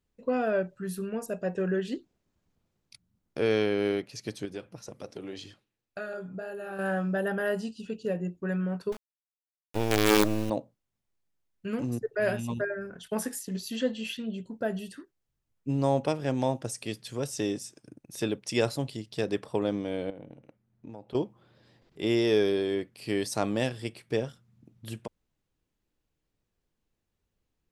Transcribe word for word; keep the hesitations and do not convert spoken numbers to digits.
Quoi, euh, plus ou moins sa pathologie? Euh, qu'est-ce que tu veux dire par sa pathologie? Euh, bah, la, bah, la maladie qui fait qu'il a des problèmes mentaux. Euh, non. Non, Mm, c'est pas, c'est pas. Non, Je pensais que c'est le sujet du film, du coup, pas du tout. non, pas vraiment, parce que tu vois, c'est c'est c'est le petit garçon qui, qui a des problèmes euh, mentaux et euh, que sa mère récupère du